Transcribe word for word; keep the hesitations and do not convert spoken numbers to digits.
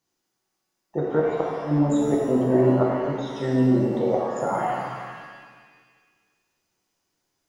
The first volume was written during Updike's journey into exile.